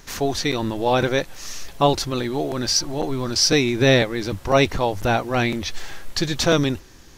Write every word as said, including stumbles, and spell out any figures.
forty on the wide of it. Ultimately what we want to, what we want to see there is a break of that range to determine